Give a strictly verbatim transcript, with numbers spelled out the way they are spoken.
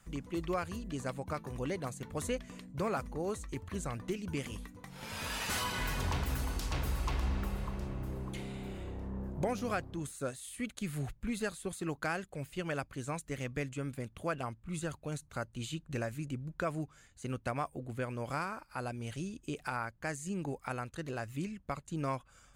des plaidoiries des avocats congolais dans ces procès dont la cause est prise en délibéré. Bonjour à tous. Sud Kivu, plusieurs sources locales confirment la présence des rebelles du M vingt-trois dans plusieurs coins stratégiques de la ville de Bukavu. C'est notamment au gouvernorat, à la mairie et à Kazingo, à l'entrée de la ville, partie nord.